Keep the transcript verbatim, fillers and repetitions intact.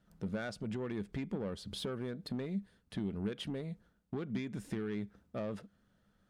the vast majority of people are subservient to me to enrich me, would be the theory of